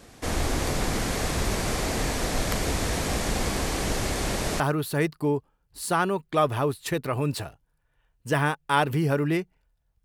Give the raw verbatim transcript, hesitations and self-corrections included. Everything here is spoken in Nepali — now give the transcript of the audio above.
सहितको सानो क्लबहाउस क्षेत्र हुन्छ, जहाँ आरभीहरूले